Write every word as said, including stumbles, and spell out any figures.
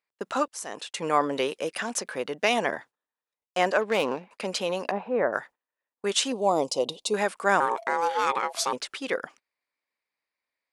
the Pope sent to Normandy a consecrated banner, and a ring containing a hair, which he warranted to have grown on the head of Saint Peter.